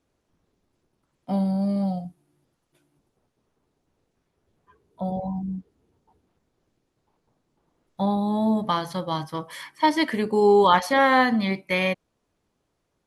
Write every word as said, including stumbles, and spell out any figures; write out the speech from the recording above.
어. 어. 어 맞아, 맞아. 사실 그리고 아시안 일 때